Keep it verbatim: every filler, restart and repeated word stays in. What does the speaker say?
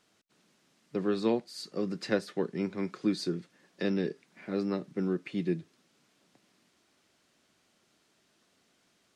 The results of the test were inconclusive, and it has not been repeated.